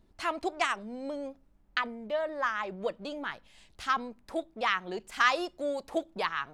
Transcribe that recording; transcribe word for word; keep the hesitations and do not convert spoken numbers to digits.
ทำทุกอย่างมึง underline wording ใหม่ทำทุกอย่างหรือใช้กูทุกอย่าง